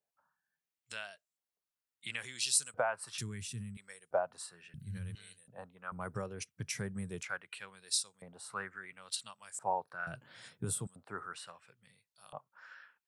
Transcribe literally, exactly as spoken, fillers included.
that, you know, he was just in a bad situation and he made a bad decision. You know what I mean? And, and, you know, my brothers betrayed me. They tried to kill me. They sold me into slavery. You know, it's not my fault that this woman threw herself at me. Um,